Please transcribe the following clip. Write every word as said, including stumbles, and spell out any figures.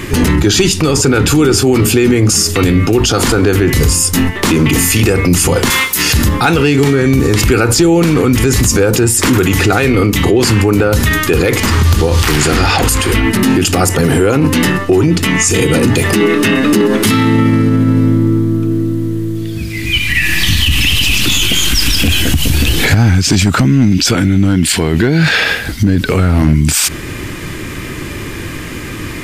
Geschichten aus der Natur des Hohen Flemings von den Botschaftern der Wildnis, dem gefiederten Volk. Anregungen, Inspirationen und Wissenswertes über die kleinen und großen Wunder direkt vor unserer Haustür. Viel Spaß beim Hören und selber entdecken. Ja, herzlich willkommen zu einer neuen Folge mit eurem